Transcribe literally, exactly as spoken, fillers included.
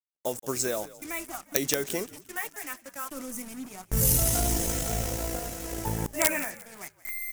of Brazil. Jamaica. Are you joking? Jamaica in Africa. Toros in India. No, no, no. Wait.